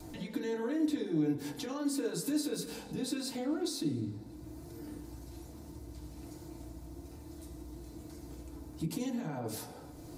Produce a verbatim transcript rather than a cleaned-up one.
you can enter into. And John says this is, this is heresy. You can't have